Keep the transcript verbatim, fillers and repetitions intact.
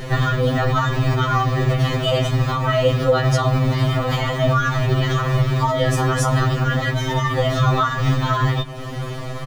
นาลีนภามาเอาเงินเก็บเอาไว้ตรวจจบดูแลอะไรว่าอะไรเนี่ยค่ะก็เดี๋ยวสามารถสอบถามที่มาได้เลยค่ะว่า